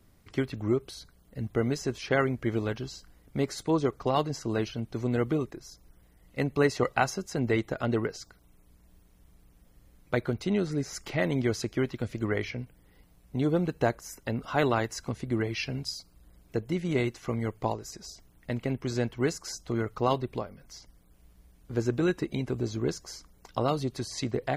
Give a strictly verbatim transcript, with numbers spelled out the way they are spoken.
Security groups and permissive sharing privileges may expose your cloud installation to vulnerabilities and place your assets and data under risk. By continuously scanning your security configuration, New Vim detects and highlights configurations that deviate from your policies and can present risks to your cloud deployments. Visibility into these risks allows you to see the